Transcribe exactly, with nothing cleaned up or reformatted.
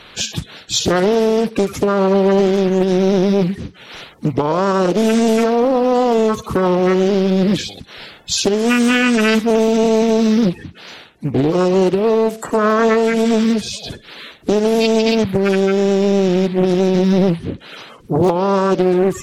Shake it slowly, body of Christ, save me, blood of Christ, inebriate me, water